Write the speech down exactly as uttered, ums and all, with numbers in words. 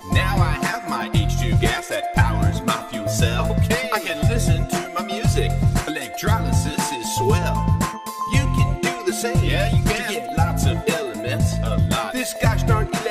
Now I have my H two gas that powers my fuel cell. Okay. I can listen to my music. Electrolysis is swell. You can do the same. Yeah, you can. To get lots of elements. A lot. This gosh darn